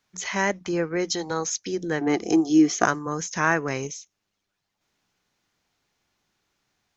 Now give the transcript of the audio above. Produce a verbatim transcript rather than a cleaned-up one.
had the original speed limit in use on most highways.